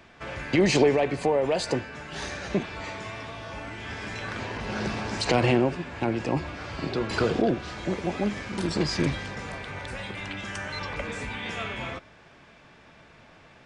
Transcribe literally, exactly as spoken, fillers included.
Usually right before I arrest him. Scott Hanover, how are you doing? I'm doing good. Oh, what, what, what, what is this here?